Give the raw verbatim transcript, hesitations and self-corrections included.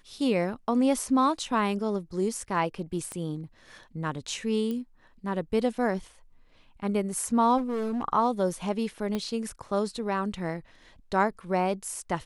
Here, only a small triangle of blue sky could be seen, not a tree, not a bit of earth. And in the small room, all those heavy furnishings closed around her, dark red, stuffy.